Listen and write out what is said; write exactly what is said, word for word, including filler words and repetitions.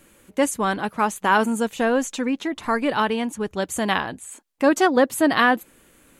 This one across thousands of shows to reach your target audience with Libsyn Ads. Go to Libsyn Ads.